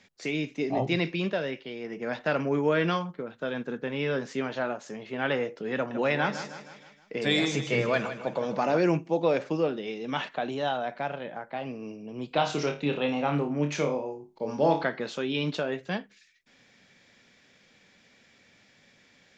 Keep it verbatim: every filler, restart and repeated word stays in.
Sí, tiene, Oh, tiene pinta de que, de que va a estar muy bueno, que va a estar entretenido. Encima ya las semifinales estuvieron buenas. Eh, así sí, que bueno, po- como para ver un poco de fútbol de, de más calidad. Acá, re- acá en, en mi caso yo estoy renegando mucho con Boca, que soy hincha, ¿viste?